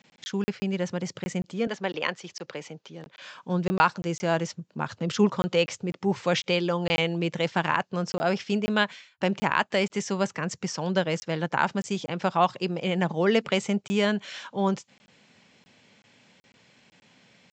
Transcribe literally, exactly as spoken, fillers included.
Schule, finde ich, dass wir das präsentieren, dass man lernt, sich zu präsentieren. Und wir machen das ja, das macht man im Schulkontext mit Buchvorstellungen, mit Referaten und so. Aber ich finde immer, beim Theater ist das so was ganz Besonderes, weil da darf man sich einfach auch eben in einer Rolle präsentieren und